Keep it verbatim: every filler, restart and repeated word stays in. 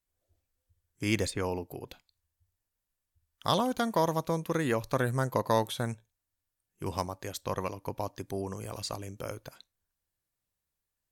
viides joulukuuta. Aloitan Korvatunturin johtoryhmän kokouksen. Juha-Matias Torvelo kopautti puunujalla salin pöytään.